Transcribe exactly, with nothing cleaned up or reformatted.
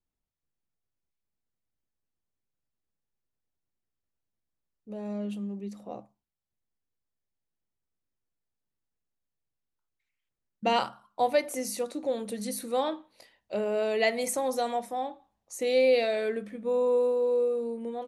Bah, j'en oublie trois. Bah, en fait, c'est surtout qu'on te dit souvent, euh, la naissance d'un enfant, c'est euh, le plus beau moment